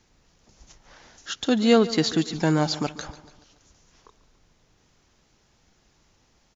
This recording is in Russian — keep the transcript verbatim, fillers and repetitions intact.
что делать если у тебя насморк